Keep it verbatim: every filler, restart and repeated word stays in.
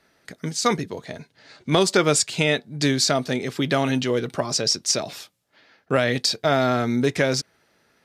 I mean, some people can. Most of us can't do something if we don't enjoy the process itself, right? Um, because